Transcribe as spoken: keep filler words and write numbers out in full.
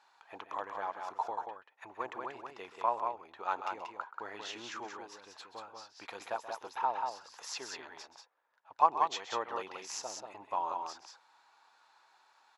and departed out of the court, and went away the day following to Antioch, where his usual residence was, because that was the palace of the Syrians, upon which Herod laid his son in bonds.